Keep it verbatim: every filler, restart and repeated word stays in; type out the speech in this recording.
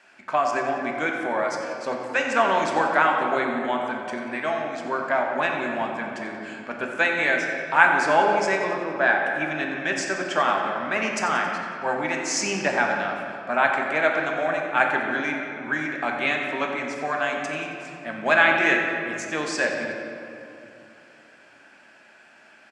because they won't be good for us. So things don't always work out the way we want them to, and they don't always work out when we want them to. But the thing is, I was always able to go back, even in the midst of a trial. There were many times where we didn't seem to have enough, but I could get up in the morning, I could really read again Philippians four nineteen, and when I did, it still said,